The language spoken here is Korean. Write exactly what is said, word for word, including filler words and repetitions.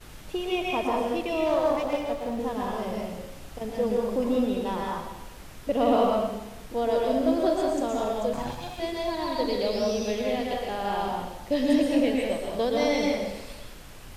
팀에 가장 필요할 것 같은 사람은 약간 좀 본인이나 그런 뭐라 운동선수처럼 좀 센 사람들을 영입을 해야겠다 그런 생각을 했어. 너는